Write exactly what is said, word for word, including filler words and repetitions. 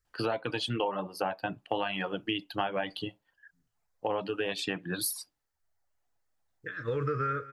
Kız arkadaşım da oralı zaten, Polonyalı. Bir ihtimal belki orada da yaşayabiliriz. Yani orada da